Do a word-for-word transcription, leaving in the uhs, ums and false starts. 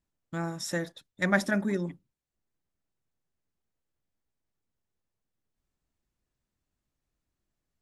Ah, certo. É mais tranquilo.